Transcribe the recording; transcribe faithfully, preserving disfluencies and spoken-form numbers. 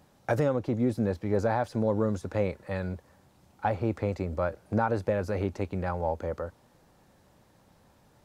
I think I'm gonna keep using this because I have some more rooms to paint, and I hate painting, but not as bad as I hate taking down wallpaper.